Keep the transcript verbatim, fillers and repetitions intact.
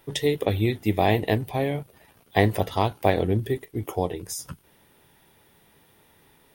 Als Videotape erhielt Divine Empire einen Vertrag bei Olympic Recordings.